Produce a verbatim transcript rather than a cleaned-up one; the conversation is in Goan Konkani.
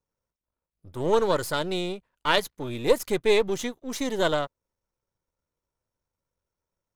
दोन वर्सांनी आयज पयलेच खेपे बशीक उशीर जाला.